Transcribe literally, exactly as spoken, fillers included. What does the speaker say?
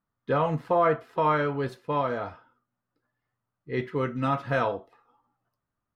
Don't fight fire with fire. It would not help.